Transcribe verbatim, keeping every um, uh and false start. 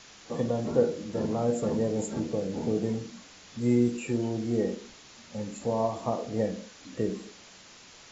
documented the lives of various people, including Yu Zhuye and Chua Hak Lien Dave.